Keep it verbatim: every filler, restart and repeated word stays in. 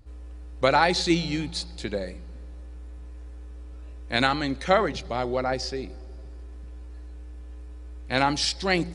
But I see you t- today, and I'm encouraged by what I see. And I'm strengthened